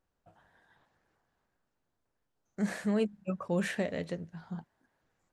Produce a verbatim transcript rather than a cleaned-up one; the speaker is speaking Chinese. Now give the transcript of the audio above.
我已经流口水了，真的。